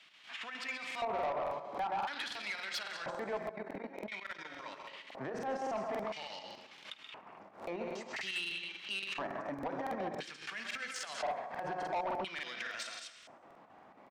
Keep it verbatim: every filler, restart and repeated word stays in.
printing a photo. Now, I'm just on the other side of our studio, but you can be anywhere in the world. This has something called H P ePrint, and what that means is the printer itself has its own email address.